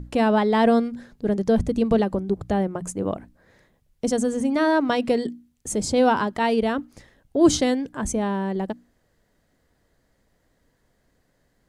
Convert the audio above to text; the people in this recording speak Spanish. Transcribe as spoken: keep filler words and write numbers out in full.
que avalaron durante todo este tiempo la conducta de Max de Boer. Ella es asesinada, Michael se lleva a Kyra, huyen hacia la casa.